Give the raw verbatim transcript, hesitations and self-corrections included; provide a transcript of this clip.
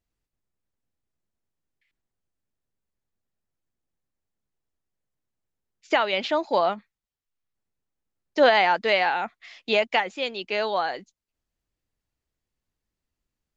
校园生活。对呀，对呀，也感谢你给我